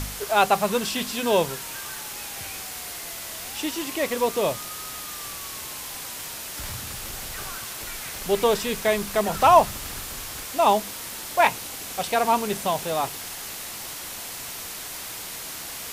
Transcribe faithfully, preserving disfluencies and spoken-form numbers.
Ah, tá fazendo cheat de novo. Cheat de que que ele botou? Botou cheat ficar, ficar mortal? Não. Ué, acho que era mais munição, sei lá.